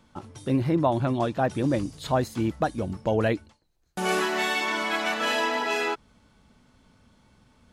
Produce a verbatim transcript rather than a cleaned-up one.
並希望向外界表明賽事不容暴力。